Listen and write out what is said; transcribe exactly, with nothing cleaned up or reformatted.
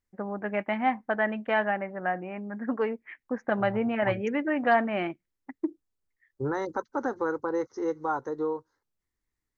तो वो तो कहते हैं पता नहीं क्या गाने चला दिए इनमें, तो कोई कुछ समझ ही नहीं आ रहा है, ये भी कोई गाने हैं? नहीं, पता पता है, पर पर एक एक बात है जो